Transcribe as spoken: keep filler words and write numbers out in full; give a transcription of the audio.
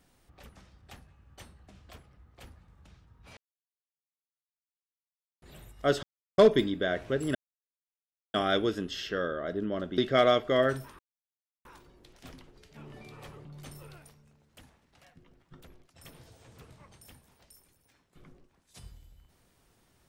I was hoping he backed, but you know, no, I wasn't sure. I didn't want to be caught off guard.